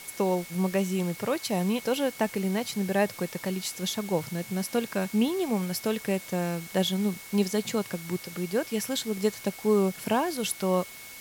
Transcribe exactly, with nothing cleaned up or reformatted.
стол в магазин и прочее, они тоже так или иначе набирают какое-то количество шагов. Но это настолько минимум, настолько это даже ну, не в зачет как будто бы идет. Я слышала где-то такую фразу, что